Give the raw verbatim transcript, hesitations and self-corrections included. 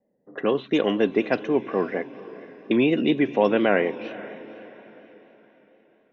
closely on the Decatur project, immediately before their marriage.